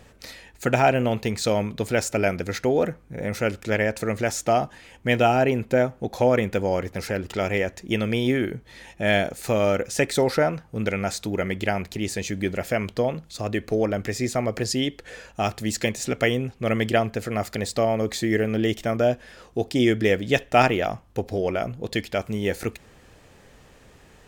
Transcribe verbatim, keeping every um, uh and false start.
För det här är någonting som de flesta länder förstår, en självklarhet för de flesta, men det är inte och har inte varit en självklarhet inom E U. För sex år sedan, under den här stora migrantkrisen tjugohundrafemton, så hade ju Polen precis samma princip, att vi ska inte släppa in några migranter från Afghanistan och Syrien och liknande, och E U blev jättearga på Polen och tyckte att ni är frukt